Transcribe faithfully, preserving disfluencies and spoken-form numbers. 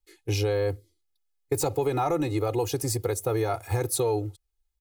že keď sa povie Národné divadlo, všetci si predstavia hercov,